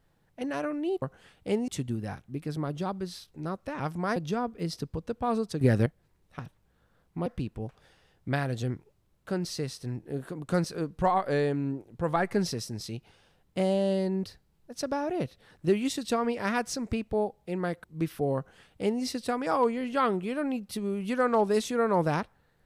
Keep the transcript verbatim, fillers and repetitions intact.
And I don't need any to do that because my job is not that. My job is to put the puzzle together, have my people, manage them, consistent, uh, cons uh, pro um, provide consistency, and that's about it. They used to tell me, I had some people in my before, and they used to tell me, "Oh, you're young. You don't need to. You don't know this. You don't know that."